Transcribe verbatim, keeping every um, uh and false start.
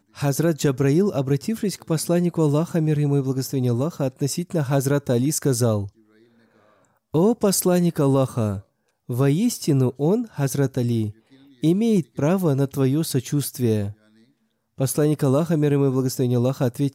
Хазрат Джабраил, обратившись к посланнику Аллаха, мир ему и благословение Аллаха, относительно Хазрата Али сказал: «О посланник Аллаха, воистину он, Хазрат Али, имеет право на твое сочувствие». Посланник Аллаха, мир ему и благословение Аллаха, ответил: